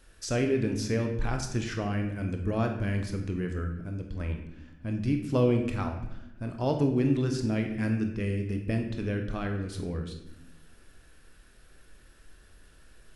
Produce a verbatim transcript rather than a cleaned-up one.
sighted and sailed past his shrine and the broad banks of the river and the plain, and deep-flowing Calpe, and all the windless night and the day they bent to their tireless oars.